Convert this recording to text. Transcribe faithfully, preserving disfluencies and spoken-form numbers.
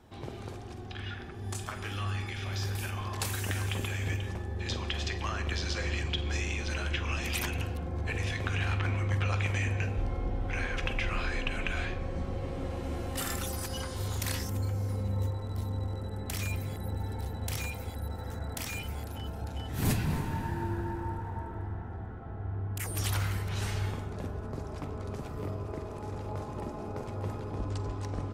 I'd be lying if I said no harm could come to David. His autistic mind is as alien to me as an actual alien. Anything could happen when we plug him in. But I have to try, don't I?